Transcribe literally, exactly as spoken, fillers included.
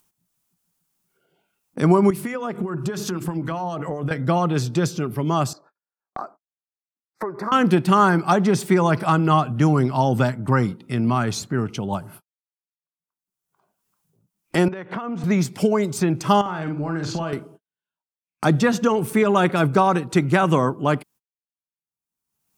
And when we feel like we're distant from God or that God is distant from us, from time to time, I just feel like I'm not doing all that great in my spiritual life. And there comes these points in time when it's like, I just don't feel like I've got it together like